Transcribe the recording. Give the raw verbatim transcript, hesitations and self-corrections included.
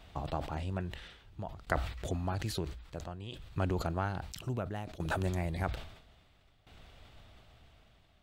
ต่อไปให้มันเหมาะกับผมมากที่สุดแต่ตอนนี้มาดูกันว่ารูปแบบแรกผมทำยังไงนะครับ